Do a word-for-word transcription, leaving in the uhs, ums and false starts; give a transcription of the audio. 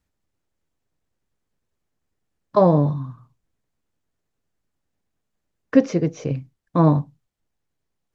어, 그치, 그치. 어,